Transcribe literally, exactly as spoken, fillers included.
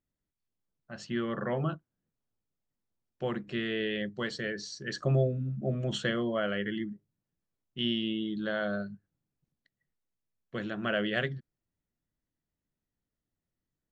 ha sido Roma, porque pues es, es como un, un museo al aire libre. Y la, pues las maravillas